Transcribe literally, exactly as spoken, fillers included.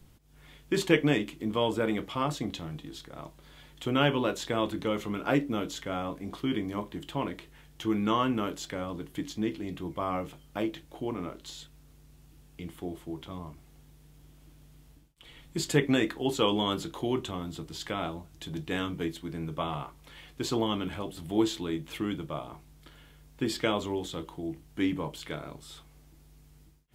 This technique involves adding a passing tone to your scale to enable that scale to go from an eight note scale, including the octave tonic, to a nine note scale that fits neatly into a bar of eight quarter notes in four four time. This technique also aligns the chord tones of the scale to the downbeats within the bar. This alignment helps voice lead through the bar. These scales are also called bebop scales.